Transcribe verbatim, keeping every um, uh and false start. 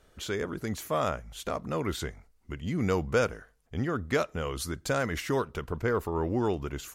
Say everything's fine, stop noticing. But you know better, and your gut knows that time is short to prepare for a world that is